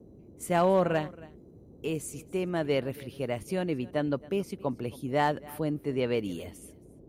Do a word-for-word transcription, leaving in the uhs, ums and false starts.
Se ahorra el sistema de refrigeración, evitando peso y complejidad, fuente de averías.